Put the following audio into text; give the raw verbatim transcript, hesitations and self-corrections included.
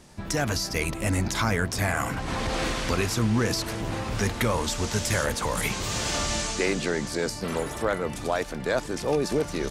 devastate an entire town. But it's a risk that goes with the territory. Danger exists and the threat of life and death is always with you.